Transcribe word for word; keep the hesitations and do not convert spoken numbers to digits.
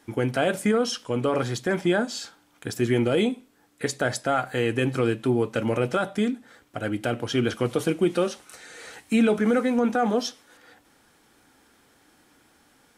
cincuenta hercios con dos resistencias que estáis viendo ahí. Esta está eh, dentro de tubo termorretráctil para evitar posibles cortocircuitos. Y lo primero que encontramos